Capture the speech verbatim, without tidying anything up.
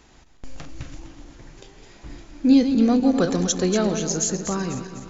нет не могу потому что я уже засыпаю